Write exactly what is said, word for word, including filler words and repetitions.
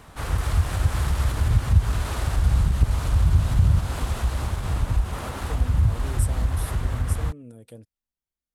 حوالي ساعة ونص كده مثلا كانت